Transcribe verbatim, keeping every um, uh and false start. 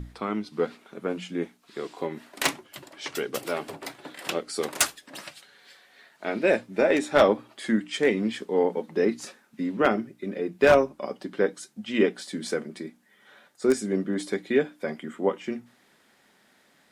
times, but eventually it'll come straight back down like so. And there, that is how to change or update the RAM in a Dell Optiplex G X two seventy. So this has been Bruce Tech here. Thank you for watching.